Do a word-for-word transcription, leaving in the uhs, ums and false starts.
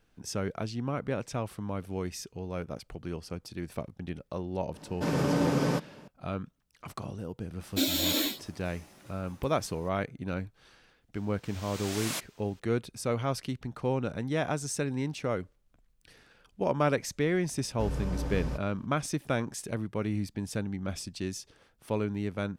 So as you might be able to tell from my voice, although that's probably also to do with the fact I've been doing a lot of talking, um, I've got a little bit of a fuzzy head today, um, but that's all right, you know. Been working hard all week, all good. So housekeeping corner, and yeah, as I said in the intro, what a mad experience this whole thing has been. Um, massive thanks to everybody who's been sending me messages following the event.